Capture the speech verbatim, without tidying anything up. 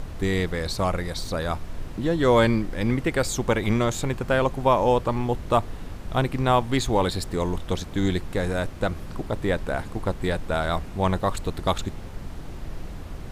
T V-sarjassa. Ja, ja joo, en, en mitenkään superinnoissani tätä elokuvaa oota, mutta ainakin nämä on visuaalisesti ollut tosi tyylikkäitä, että kuka tietää, kuka tietää. Ja vuonna kaksituhattakaksikymmentä